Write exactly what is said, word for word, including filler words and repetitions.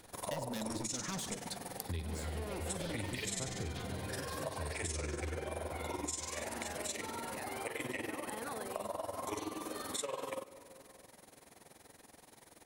Ez members of their household.